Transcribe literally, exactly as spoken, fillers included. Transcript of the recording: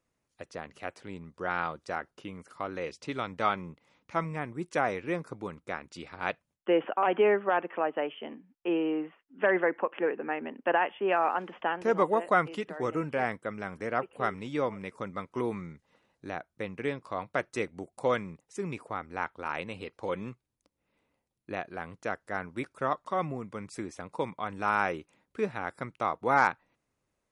อาจารย์แคทเธอรีนบราวน์จาก King's College ที่ลอนดอนทำงานวิจัยเรื่องขบวนการจิฮาดThis idea of radicalization is very very popular at the moment but actually our understanding เธอบอกว่าความคิดหัวรุนแรงกำลังได้รับความนิยมในคนบางกลุ่มและเป็นเรื่องของปัจเจกบุคคลซึ่งมีความหลากหลายในเหตุผลและหลังจากการวิเคราะห์ข้อมูลบนสื่อสังคมออนไลน์เพื่อหาคำตอบว่า